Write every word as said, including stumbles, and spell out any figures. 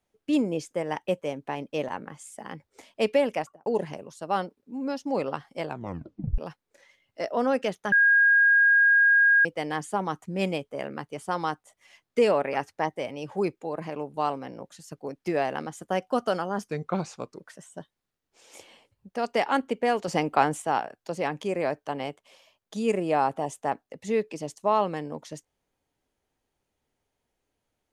pinnistellä eteenpäin elämässään. Ei pelkästään urheilussa, vaan myös muilla elämällä. On oikeastaan miten nämä samat menetelmät ja samat teoriat pätee niin huippu-urheilun valmennuksessa kuin työelämässä tai kotona lasten kasvatuksessa. Te olette Antti Peltosen kanssa tosiaan kirjoittaneet kirjaa tästä psyykkisestä valmennuksesta.